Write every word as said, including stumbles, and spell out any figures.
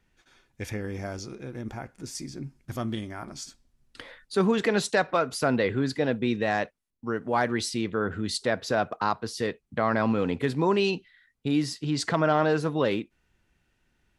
if Harry has an impact this season, if I'm being honest. So who's going to step up Sunday? Who's going to be that re- wide receiver who steps up opposite Darnell Mooney? Because Mooney, he's he's coming on as of late.